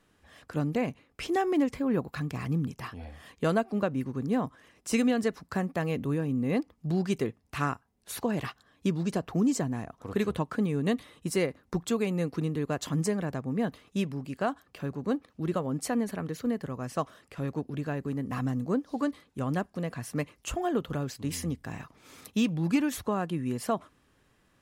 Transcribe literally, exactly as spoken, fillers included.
그런데 피난민을 태우려고 간 게 아닙니다. 예. 연합군과 미국은요. 지금 현재 북한 땅에 놓여있는 무기들 다 수거해라. 이 무기 다 돈이잖아요. 그렇죠. 그리고 더 큰 이유는 이제 북쪽에 있는 군인들과 전쟁을 하다 보면 이 무기가 결국은 우리가 원치 않는 사람들 손에 들어가서 결국 우리가 알고 있는 남한군 혹은 연합군의 가슴에 총알로 돌아올 수도 있으니까요. 이 무기를 수거하기 위해서